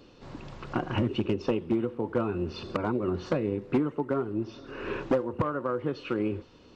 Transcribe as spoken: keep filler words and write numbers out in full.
if you could say beautiful guns, but I'm going to say beautiful guns that were part of our history.